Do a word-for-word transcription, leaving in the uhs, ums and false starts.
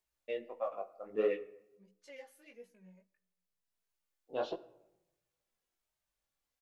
えんとかだったんで、めっちゃ安いですね。いや、そ